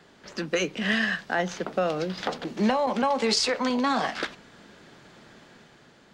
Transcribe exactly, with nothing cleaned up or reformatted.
To be, I suppose. No, no, there's certainly not.